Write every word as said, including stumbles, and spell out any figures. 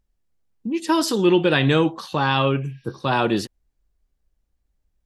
Can you tell us a little bit? I know cloud, the cloud is